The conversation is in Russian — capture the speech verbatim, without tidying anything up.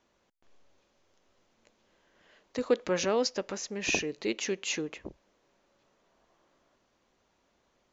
ты хоть пожалуйста посмеши ты чуть чуть